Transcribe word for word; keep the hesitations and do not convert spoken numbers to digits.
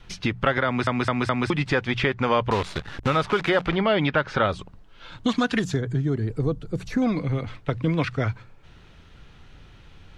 программы «Самый-самый-самый» будете отвечать на вопросы. Но, насколько я понимаю, не так сразу. Ну, смотрите, Юрий, вот в чем, так немножко